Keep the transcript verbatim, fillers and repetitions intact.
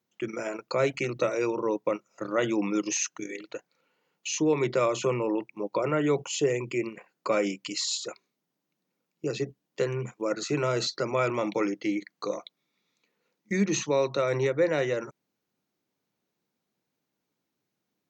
välttymään kaikilta Euroopan rajumyrskyiltä. Suomi taas on ollut mukana jokseenkin kaikissa. Ja sitten varsinaista maailmanpolitiikkaa. Yhdysvaltain ja Venäjän